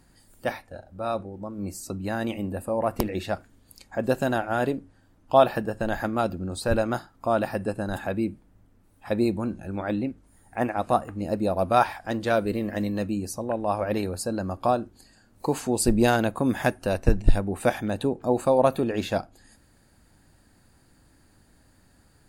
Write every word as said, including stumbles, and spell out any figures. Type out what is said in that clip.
تحت باب ضم الصبيان عند فورة العشاء. حدثنا عارم قال حدثنا حماد بن سلمة قال حدثنا حبيب حبيب المعلم عن عطاء بن أبي رباح عن جابر عن النبي صلى الله عليه وسلم قال: كفوا صبيانكم حتى تذهب فحمة أو فورة العشاء.